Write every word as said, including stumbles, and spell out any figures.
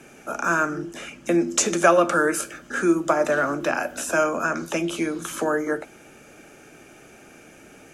um, in, to developers who buy their own debt. So um, thank you for your